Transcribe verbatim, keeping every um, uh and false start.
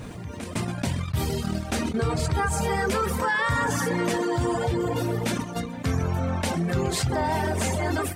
Não está sendo fácil. Não está sendo